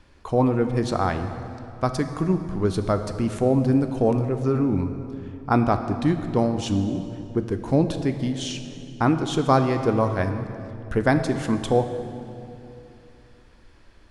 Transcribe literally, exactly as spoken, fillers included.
corner of his eye, that a group was about to be formed in the corner of the room, and that the Duc d'Anjou, with the Comte de Guiche and the Chevalier de Lorraine, prevented from talking